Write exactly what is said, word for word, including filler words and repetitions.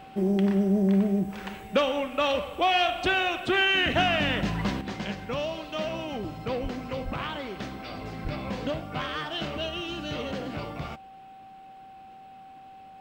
Ooh, no, no, one, two, three, hey! And no, no, no, nobody, no, no, nobody, baby.